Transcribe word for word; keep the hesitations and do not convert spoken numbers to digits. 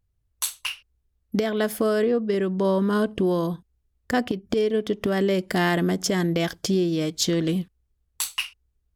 Dek lapori obedo bor ma otwo ka kitedo tutwalle i kare ma can dek tye iye acoli.